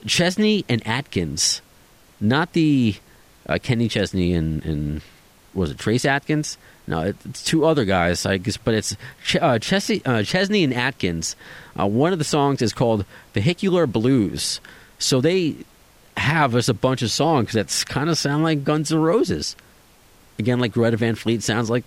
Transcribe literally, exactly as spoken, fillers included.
Chesney and Atkins, not the uh, Kenny Chesney and, and was it Trace Atkins? No, it's two other guys, I guess, but it's Ch- uh, Chesney, uh, Chesney and Atkins. Uh, one of the songs is called Vehicular Blues. So they have us a bunch of songs that kind of sound like Guns N' Roses. Again, like Greta Van Fleet sounds like